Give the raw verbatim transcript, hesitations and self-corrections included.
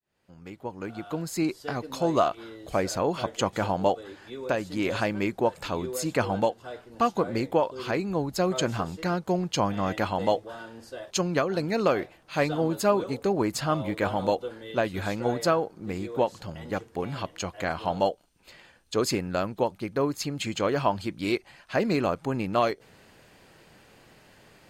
同美國鋁業公司 Alcoa 攜手合作嘅項目，第二係美國投資嘅項目，包括美國喺澳洲進行加工在內嘅項目，仲有另一類係澳洲亦都會參與嘅項目，例如係澳洲、美國同日本合作嘅項目。早前兩國亦都簽署咗一項協議，喺未來半年內